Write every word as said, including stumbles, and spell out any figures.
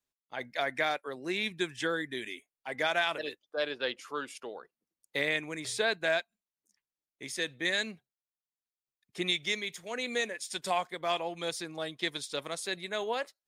I, I got relieved of jury duty. I got out of it. That is a true story. And when he said that, he said, Ben, can you give me twenty minutes to talk about Ole Miss and Lane Kiffin stuff? And I said, you know what?